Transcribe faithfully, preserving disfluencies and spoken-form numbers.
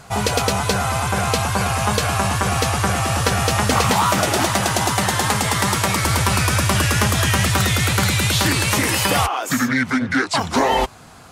Shooting stars didn't even get to grow.